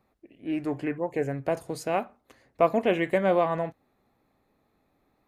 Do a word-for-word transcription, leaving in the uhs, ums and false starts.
Et donc les banques, elles aiment pas trop ça. Par contre, là, je vais quand même avoir un emprunt